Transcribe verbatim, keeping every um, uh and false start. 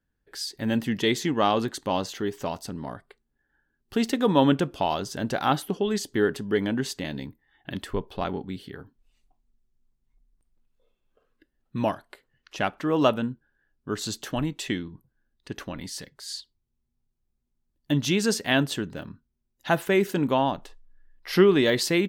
and then through J C Ryle's expository thoughts on Mark. Please take a moment to pause and to ask the Holy Spirit to bring understanding and to apply what we hear. Mark, chapter eleven, verses twenty-two to twenty-six. And Jesus answered them, "Have faith in God. Truly I say